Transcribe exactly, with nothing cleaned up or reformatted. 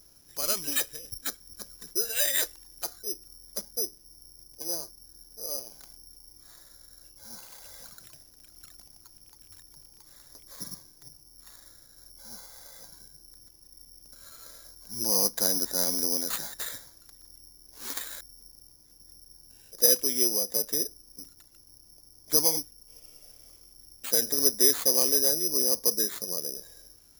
பறந்து बहुत टाइम बताया हम लोगों ने साथ। तय तो ये हुआ था कि जब हम सेंटर में देश संभालने जाएंगे वो यहाँ प्रदेश संभालेंगे।